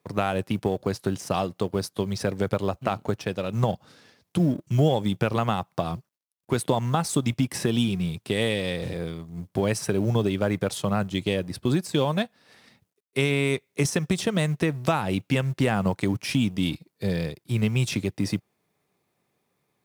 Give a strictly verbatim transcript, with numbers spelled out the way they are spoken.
ricordare, tipo questo è il salto, questo mi serve per l'attacco, eccetera. No, tu muovi per la mappa questo ammasso di pixelini che può essere uno dei vari personaggi che hai a disposizione e, e semplicemente vai pian piano che uccidi eh, i nemici che ti si